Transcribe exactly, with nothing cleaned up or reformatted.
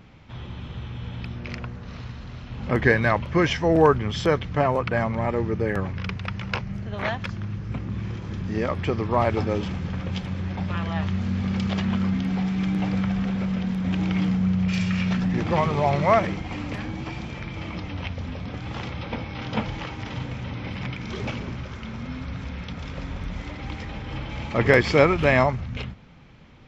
Okay, now push forward and set the pallet down right over there. To the left? Yeah, up to the right of those. My left. You're going the wrong way. Okay, set it down.